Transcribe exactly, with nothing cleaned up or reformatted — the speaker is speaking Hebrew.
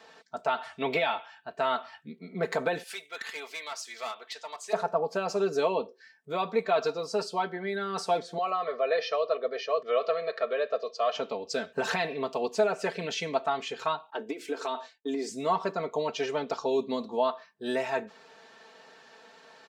אתה נוגע, אתה מקבל פידבק חיובי מהסביבה, וכשאתה מצליח אתה רוצה לעשות את זה עוד, ובאפליקציה אתה עושה סווייפ ימינה, סווייפ שמאלה, מבלה שעות על גבי שעות, ולא תמיד מקבל את התוצאה שאתה רוצה. לכן, אם אתה רוצה להצליח עם נשים בטעם שלך, עדיף לך לזנוח את המקומות שיש בהם תחרות מאוד גבוהה, להג...